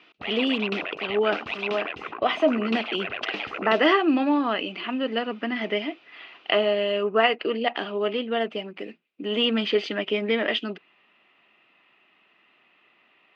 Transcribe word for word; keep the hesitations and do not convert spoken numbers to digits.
ليه م- هو هو هو احسن مننا في ايه؟ بعدها ماما يعني الحمد لله ربنا هداها. آه وبقت تقول لا، هو ليه الولد يعمل كده؟ ليه ما يشيلش مكان؟ ليه ما يبقاش نضيف؟